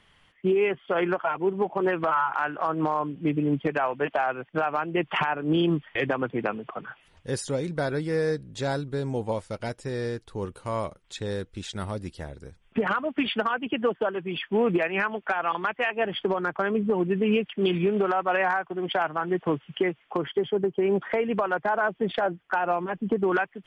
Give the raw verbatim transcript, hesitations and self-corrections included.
یه اسرائیل رو قبول بکنه و الان ما می‌بینیم که روابط در روند ترمیم ادامه پیدا می‌کنه. اسرائیل برای جلب موافقت ترک‌ها چه پیشنهادی کرده؟ همون پیشنهادی که دو سال پیش بود، یعنی همون غرامت اگر اشتباه نکنم میز حدود یک میلیون دلار برای هر کدوم شهروند ترکی که کشته شده که این خیلی بالاتر هستش از غرامتی که دولت